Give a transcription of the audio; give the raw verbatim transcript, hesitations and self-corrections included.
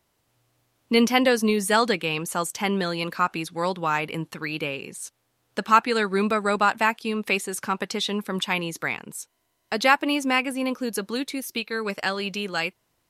Nintendo's new Zelda game sells ten million copies worldwide in three days. The popular Roomba robot vacuum faces competition from Chinese brands. A Japanese magazine includes a Bluetooth speaker with L E D lights